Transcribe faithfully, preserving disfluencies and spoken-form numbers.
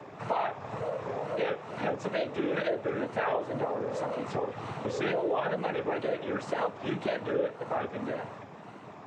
That's about doing it for a thousand dollars or something. So you save a lot of money by getting yourself. You can do it if I can do it.